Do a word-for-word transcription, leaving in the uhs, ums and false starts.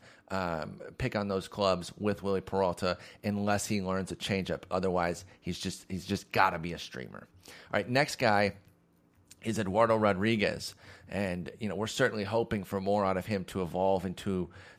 um, pick on those clubs with Willie Peralta unless he learns a changeup. Otherwise, he's just he's just got to be a streamer. All right, next guy is Eduardo Rodriguez. And, you know, we're certainly hoping for more out of him to evolve into